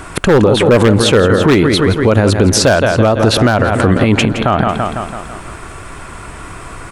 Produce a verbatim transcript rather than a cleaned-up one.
told us, Reverend Sir, agrees with what has been said about this matter from ancient times.